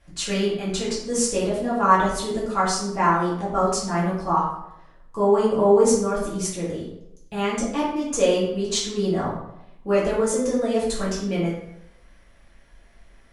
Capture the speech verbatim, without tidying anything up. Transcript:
The train entered the state of Nevada through the Carson Valley about nine o'clock, going always northeasterly, and at midday reached Reno, where there was a delay of twenty minutes.